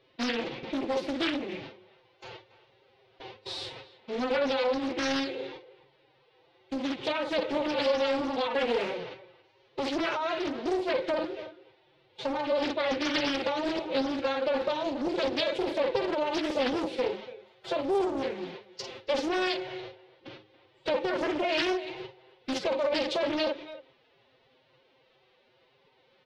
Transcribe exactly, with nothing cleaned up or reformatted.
विचार से पूर्ण ज्यादा है। इसमें और दो सेक्टर समाजवादी पार्टी के नेताओं एवं कार्यकर्ताओं बूथ अध्यक्ष सेक्टर प्रभारी के सहयोग से सबूत हुए हैं। इसमें सेक्टर फंड है जिसका पर्यवेक्षक में